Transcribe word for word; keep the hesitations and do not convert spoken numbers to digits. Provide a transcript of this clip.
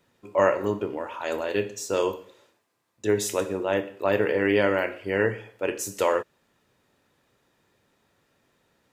are a little bit more highlighted. So there's like a light, lighter area around here, but it's dark.